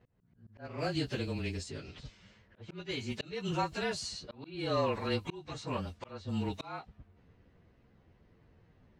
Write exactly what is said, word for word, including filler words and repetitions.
de Ràdio Telecomunicacions. Així mateix, i també nosaltres, avui al Ràdio Club Barcelona, per desenvolupar